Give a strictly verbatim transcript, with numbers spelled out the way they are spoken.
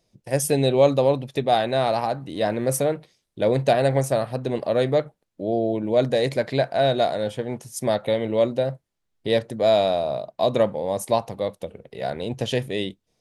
تحس ان الوالده برضو بتبقى عينها على حد، يعني مثلا لو انت عينك مثلا على حد من قرايبك والوالده قالت لك لا لا، انا شايف ان انت تسمع كلام الوالده، هي بتبقى اضرب مصلحتك اكتر. يعني انت شايف ايه؟